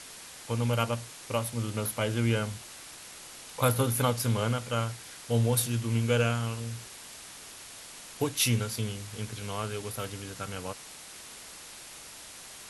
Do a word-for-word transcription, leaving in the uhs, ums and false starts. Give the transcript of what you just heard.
Quando eu morava próximo dos meus pais, eu ia quase todo final de semana para o almoço de domingo era rotina, assim, entre nós. Eu gostava de visitar minha avó.